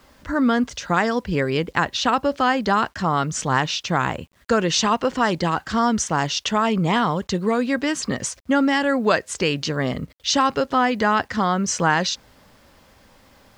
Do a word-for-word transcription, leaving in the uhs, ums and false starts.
per month trial period at shopify.com slash try. Go to shopify.com slash try now to grow your business, no matter what stage you're in. Shopify.com slash